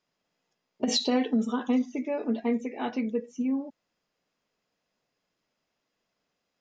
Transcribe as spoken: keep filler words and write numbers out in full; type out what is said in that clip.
Es stellt unsere einzige und einzigartige Beziehung